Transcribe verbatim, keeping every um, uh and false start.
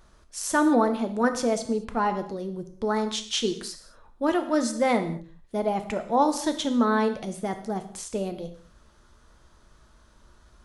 Someone had once asked me privately with blanched cheeks what it was then that after all such a mind as that left standing.